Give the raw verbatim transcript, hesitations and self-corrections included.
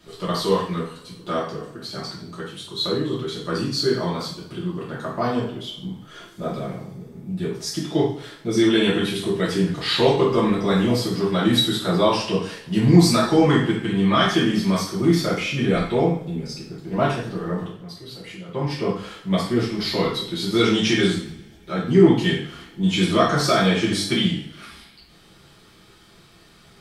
второсортных депутатов Христианско-демократического союза, то есть оппозиции, а у нас идет предвыборная кампания, то есть надо делать скидку на заявление политического противника, шепотом наклонился к журналисту и сказал, что ему знакомые предприниматели из Москвы сообщили о том, немецкие предприниматели, которые работают в Москве, сообщили о том, что в Москве ждут Шольца. То есть это даже не через одни руки, не через два касания, а через три.